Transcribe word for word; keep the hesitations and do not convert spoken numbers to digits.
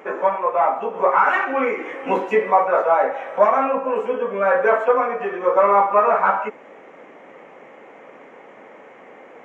কর্ণদার যোগ্য আলেমগুলি মসজিদ মাদ্রাসায় পড়ানোর কোন সুযোগ নাই, ব্যবসা বাণিজ্য দিব, কারণ আপনাদের হাত